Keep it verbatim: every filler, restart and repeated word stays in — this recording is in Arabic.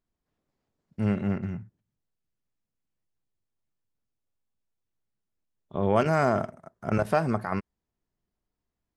م- م- م. هو انا انا فاهمك.